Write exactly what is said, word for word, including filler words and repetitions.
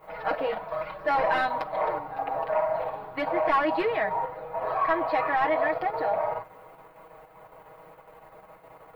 Okay, so, um, this is Sally Junior Come check her out at North Central.